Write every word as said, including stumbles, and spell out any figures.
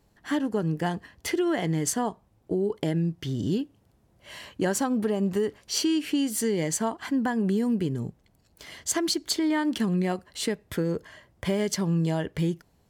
하루건강 트루엔에서 오엠비, 여성 브랜드 시휘즈에서 한방 미용 비누, 삼십칠 년 경력 셰프 배정열 베이크